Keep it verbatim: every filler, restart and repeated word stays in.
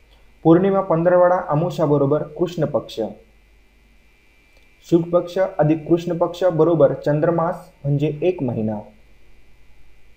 पौर्णिमा पंधरवाडा अमावस्या बरोबर कृष्ण पक्ष, शुक्ल पक्ष अधिक कृष्ण पक्ष बरोबर चंद्रमास म्हणजे एक महिना।